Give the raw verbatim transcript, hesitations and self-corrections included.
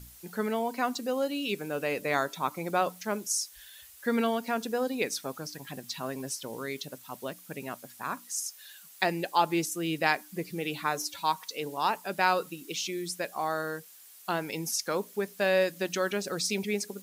criminal accountability, even though they, they are talking about Trump's criminal accountability. It's focused on kind of telling the story to the public, putting out the facts. And obviously that the committee has talked a lot about the issues that are um, in scope with the, the Georgia, or seem to be in scope with